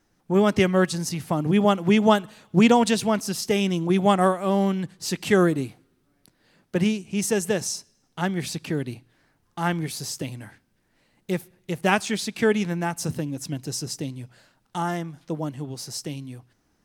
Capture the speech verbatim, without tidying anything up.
We want the emergency fund. We want, we want, we don't just want sustaining. We want our own security. But he, he says this, I'm your security. I'm your sustainer. If, if that's your security, then that's the thing that's meant to sustain you. I'm the one who will sustain you.